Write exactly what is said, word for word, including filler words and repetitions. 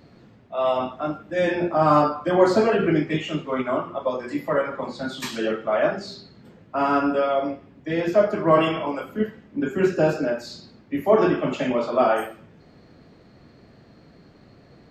Um, and then uh, there were several implementations going on about the different consensus layer clients. And um, they started running on the first, the first test nets before the Beacon chain was alive.